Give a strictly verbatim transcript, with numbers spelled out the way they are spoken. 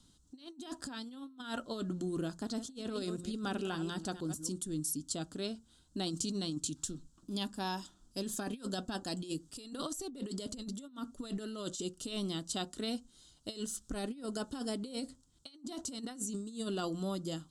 Ne en jakanyo mar od bura kata kiero M P mar Lang'ata constituency chakre nineteen ninety-two nyaka elfu ariyo gi apar gadek kendo osebedo jatend joma kwedo loch e Kenya chakre elfu ariyo gi apar gadek. En jatend Azimio la Umoja